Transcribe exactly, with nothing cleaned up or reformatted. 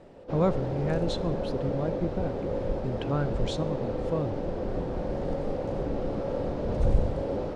However, he had his hopes that he might be back in time for some of that fun.